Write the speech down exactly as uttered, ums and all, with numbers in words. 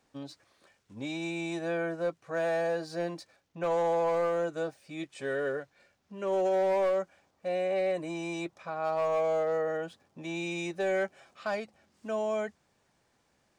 neither the present nor the future, nor any powers, neither height nor